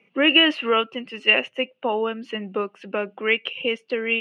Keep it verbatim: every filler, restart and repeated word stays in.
Brigus wrote enthusiastic poems and books about Greek history